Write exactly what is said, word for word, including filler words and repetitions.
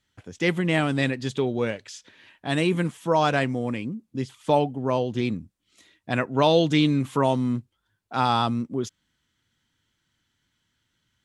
Every now and then it just all works. And even Friday morning, this fog rolled in, and it rolled in from um, was